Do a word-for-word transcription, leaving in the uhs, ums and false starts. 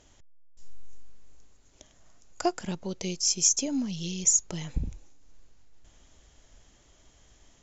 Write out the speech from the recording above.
как работает система есп